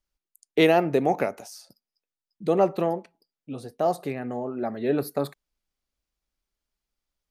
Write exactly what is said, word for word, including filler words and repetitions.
eran demócratas. Donald Trump, los estados que ganó, la mayoría de los estados que